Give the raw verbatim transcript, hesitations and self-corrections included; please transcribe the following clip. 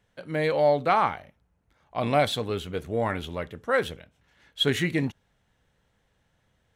may all die, unless Elizabeth Warren is elected president. So she can